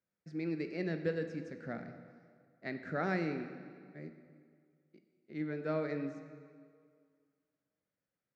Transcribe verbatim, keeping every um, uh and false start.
meaning the inability to cry. And crying, right, even though in